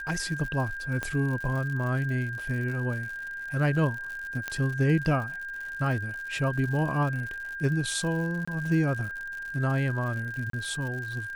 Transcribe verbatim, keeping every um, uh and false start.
I see the blot I threw upon my name fade away, and I know that till they die, neither shall be more honored in the soul of the other than I am honored in the souls of